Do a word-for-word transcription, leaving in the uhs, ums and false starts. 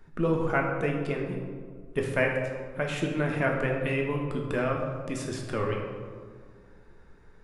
Blow had taken effect, I should not have been able to tell this story.